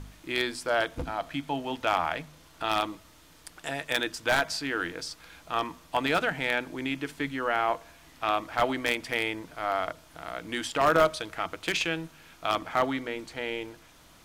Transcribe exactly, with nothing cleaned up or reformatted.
is that uh, people will die, um, and, and it's that serious. Um, on the other hand, we need to figure out um, how we maintain uh, uh, new startups and competition, um, how we maintain